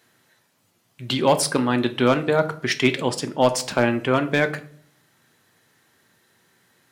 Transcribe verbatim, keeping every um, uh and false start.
Die Ortsgemeinde Dörnberg besteht aus den Ortsteilen Dörnberg